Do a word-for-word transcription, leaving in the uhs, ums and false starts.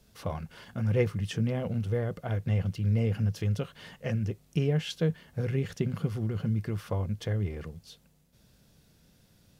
van. Een revolutionair ontwerp uit negentien negenentwintig en de eerste richtinggevoelige microfoon ter wereld.